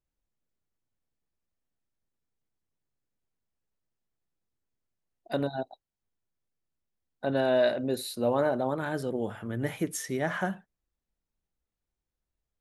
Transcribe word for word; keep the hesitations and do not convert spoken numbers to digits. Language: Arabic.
انا انا مش، لو انا لو انا عايز اروح من ناحيه سياحه،